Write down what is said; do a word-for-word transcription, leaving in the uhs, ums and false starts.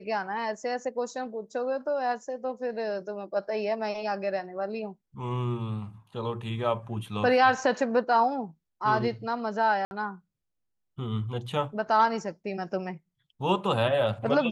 लेके आना है। ऐसे ऐसे क्वेश्चन पूछोगे तो ऐसे तो फिर तुम्हें पता ही है मैं ही आगे रहने वाली हूँ। हम्म चलो ठीक है, आप पूछ लो। पर यार सच बताऊं, आज हम्म। इतना मजा आया ना, हम्म अच्छा। बता नहीं सकती मैं तुम्हें। वो तो है यार, मतलब मतलब